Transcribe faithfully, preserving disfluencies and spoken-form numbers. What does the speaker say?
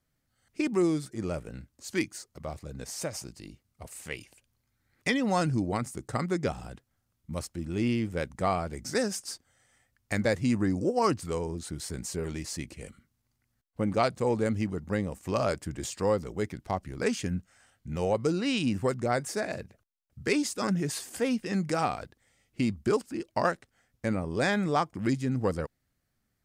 Hebrews eleven speaks about the necessity of faith. Anyone who wants to come to God must believe that God exists and that he rewards those who sincerely seek him. When God told them he would bring a flood to destroy the wicked population, Noah believed what God said. Based on his faith in God, he built the ark in a landlocked region where there